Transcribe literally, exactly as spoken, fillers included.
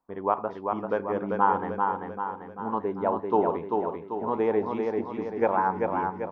mi riguarda Spielberg rimane uno degli autori, uno dei registi più grandi